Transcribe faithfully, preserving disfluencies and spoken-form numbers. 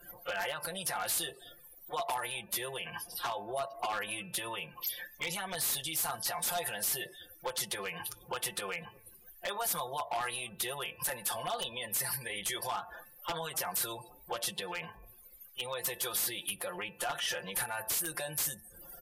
本来要跟你讲的是 What are you doing? 好 What are you doing? 因为他们实际上讲出来可能是 What you doing? What you doing? 哎，为什么 What are you doing? 在你头脑里面这样的一句话，他们会讲出 What you doing? 因为这就是一个 reduction， 你看它字跟字